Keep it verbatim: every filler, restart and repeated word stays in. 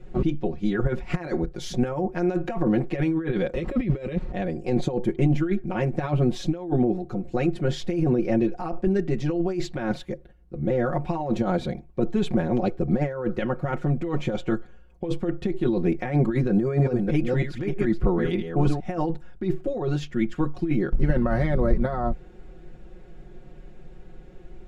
People here have had it with the snow and the government getting rid of it. It could be better. Adding insult to injury, nine thousand snow removal complaints mistakenly ended up in the digital wastebasket. The mayor apologizing. But this man, like the mayor, a Democrat from Dorchester, was particularly angry the New England Patriots Victory Parade was held before the streets were clear. Even my hand right now.